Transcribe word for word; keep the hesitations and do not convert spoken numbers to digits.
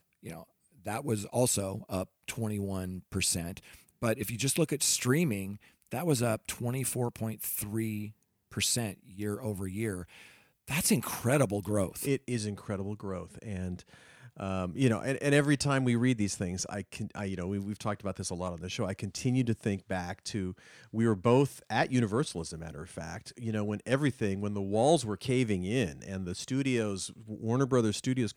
you know, that was also up twenty-one percent. But if you just look at streaming, that was up twenty-four point three percent year over year. That's incredible growth. It is incredible growth. And, um, you know, and, and every time we read these things, I can, I, you know, we, we've talked about this a lot on the show. I continue to think back to, we were both at Universal, as a matter of fact, you know, when everything, when the walls were caving in and the studios, Warner Brothers Studios